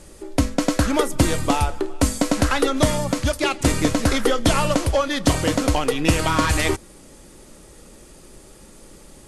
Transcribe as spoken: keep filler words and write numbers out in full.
You must be bad, and you know you can't take it if your girl only drop it on the neighbor next.